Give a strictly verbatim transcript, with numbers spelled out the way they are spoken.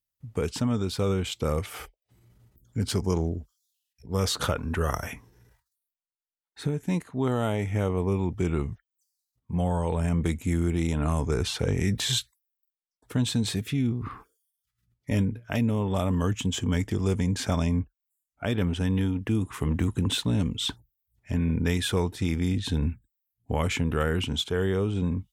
But some of this other stuff, it's a little less cut and dry. So I think where I have a little bit of moral ambiguity in all this, I just, for instance, if you, and I know a lot of merchants who make their living selling items. I knew Duke from Duke and Slim's, and they sold T Vs and washer and dryers and stereos, and